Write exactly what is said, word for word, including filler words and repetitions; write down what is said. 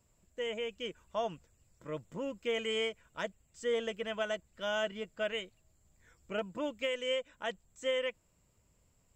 हैं कि हम प्रभु के लिए अच्छे लगने वाला कार्य करें, प्रभु के लिए अच्छे